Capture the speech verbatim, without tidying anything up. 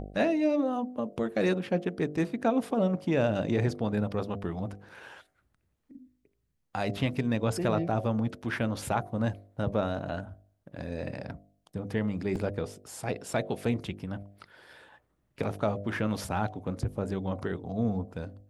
É, e a, a- a porcaria do chat G P T ficava falando que ia, ia responder na próxima pergunta. Aí tinha aquele negócio que ela Entendi. tava muito puxando o saco, né? Tava. é, tem um termo em inglês lá que é o psy- sycophantic, né? Que ela ficava puxando o saco quando você fazia alguma pergunta.